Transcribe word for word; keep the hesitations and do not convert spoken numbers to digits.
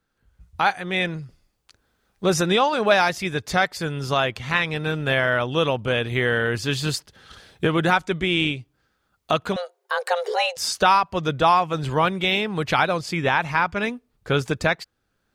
I, I mean, listen, the only way I see the Texans like hanging in there a little bit here is it's just it would have to be a, com- a complete stop of the Dolphins' run game, which I don't see that happening because the Texans